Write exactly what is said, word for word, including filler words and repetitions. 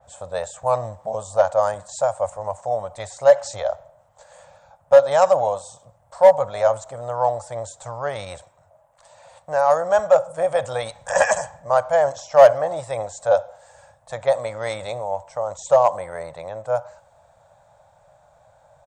for this. One was that I suffer from a form of dyslexia, but the other was probably I was given the wrong things to read. Now, I remember vividly my parents tried many things to to get me reading or try and start me reading, and uh,